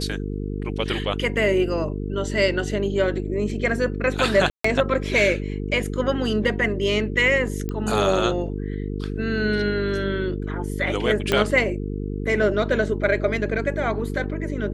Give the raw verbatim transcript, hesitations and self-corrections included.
Sí, trupa, trupa. ¿Qué te digo? No sé, no sé ni yo, ni siquiera sé responder eso porque es como muy independiente, es como, ah, mmm, no sé, que, no sé, te lo, no te lo súper recomiendo, creo que te va a gustar porque si no